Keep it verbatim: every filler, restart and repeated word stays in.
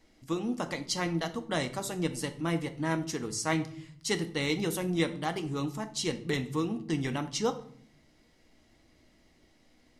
Vững và cạnh tranh đã thúc đẩy các doanh nghiệp dệt may Việt Nam chuyển đổi xanh. Trên thực tế, nhiều doanh nghiệp đã định hướng phát triển bền vững từ nhiều năm trước.